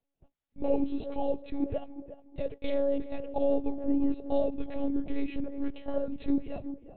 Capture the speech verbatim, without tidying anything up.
Moses called to them, and Aaron and all the rulers of the congregation returned to him.